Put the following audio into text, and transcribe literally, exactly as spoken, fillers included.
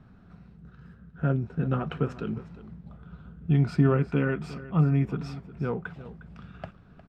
and, and not twisted. You can see right there, it's underneath its yolk.